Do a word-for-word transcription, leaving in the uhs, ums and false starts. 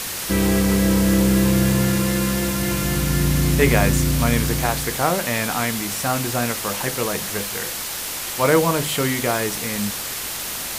Hey guys, my name is Akash Thakar and I'm the sound designer for Hyperlight Drifter. What I want to show you guys in